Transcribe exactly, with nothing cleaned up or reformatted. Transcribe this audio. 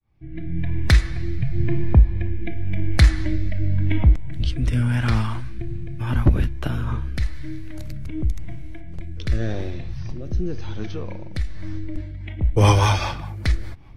김태형 해라 하라고 했다. 에이, 아마 천재 다르죠. 와, 와, 와.